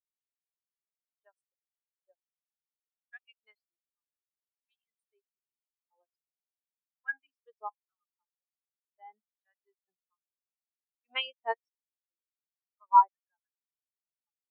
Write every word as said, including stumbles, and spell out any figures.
justice, justice, recognition of power, reinstatement of equality. When these results are accomplished, then judges and consuls, you may attest to the provide the government of the